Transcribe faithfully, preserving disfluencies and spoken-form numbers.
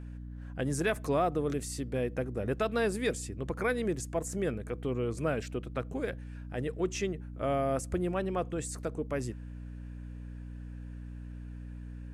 Они зря вкладывали в себя и так далее. Это одна из версий. Но, по крайней мере, спортсмены, которые знают, что это такое, они очень э, с пониманием относятся к такой позиции.